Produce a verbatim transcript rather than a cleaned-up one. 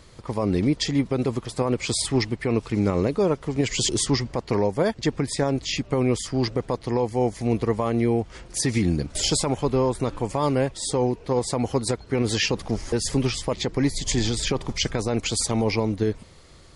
czyli będą wykorzystywane przez służby pionu kryminalnego, jak również przez służby patrolowe, gdzie policjanci pełnią służbę patrolową w mundurowaniu cywilnym. Trzy samochody oznakowane są to samochody zakupione ze środków z Funduszu Wsparcia Policji, czyli ze środków przekazanych przez samorządy.